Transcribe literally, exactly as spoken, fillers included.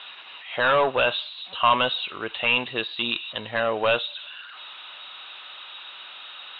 Harrow West Thomas retained his seat, and Harrow West